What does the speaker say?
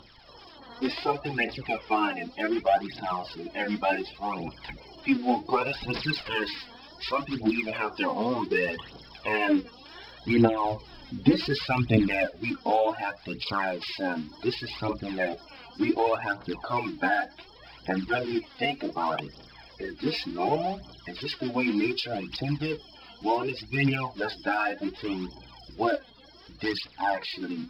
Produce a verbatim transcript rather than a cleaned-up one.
It's something that you can find in everybody's house, in everybody's room. People, brothers and sisters, some people even have their own bed. And, you know, this is something that we all have to transcend. This is something that we all have to come back and really think about it. Is this normal? Is this the way nature intended? Well, in this video, let's dive into what this actually